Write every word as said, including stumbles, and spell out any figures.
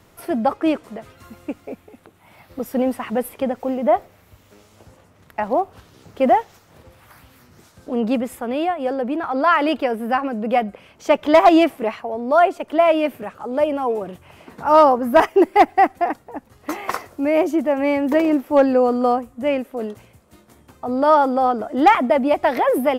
في الدقيق ده. بصوا نمسح بس كده كل ده اهو كده ونجيب الصينيه. يلا بينا. الله عليك يا استاذ احمد بجد، شكلها يفرح والله، شكلها يفرح. الله ينور. اه بالظبط. ماشي تمام زي الفل والله زي الفل. الله الله الله. لا ده بيتغذى